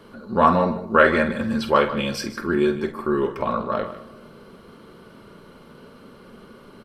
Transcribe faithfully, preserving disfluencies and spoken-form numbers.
Ronald Reagan and his wife Nancy greeted the crew upon arrival.